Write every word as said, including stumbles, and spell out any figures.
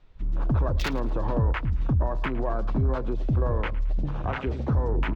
Clutching onto hope. Ask me what I do, I just flow. I just cope.